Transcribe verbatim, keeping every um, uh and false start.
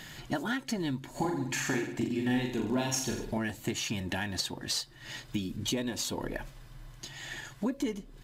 It lacked an important trait that united the rest of ornithischian dinosaurs, the Genosauria. What did